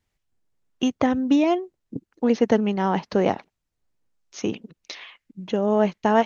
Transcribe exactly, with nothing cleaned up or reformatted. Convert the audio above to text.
Y también hubiese terminado de estudiar. Sí, yo estaba